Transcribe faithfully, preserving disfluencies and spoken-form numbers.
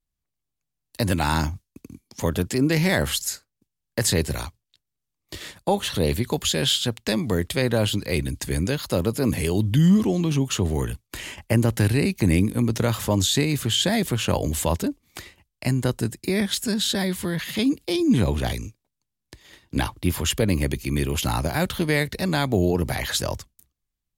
En daarna wordt het in de herfst, et cetera. Ook schreef ik op zes september tweeduizend eenentwintig dat het een heel duur onderzoek zou worden. En dat de rekening een bedrag van zeven cijfers zou omvatten. En dat het eerste cijfer geen één zou zijn. Nou, die voorspelling heb ik inmiddels nader uitgewerkt en naar behoren bijgesteld.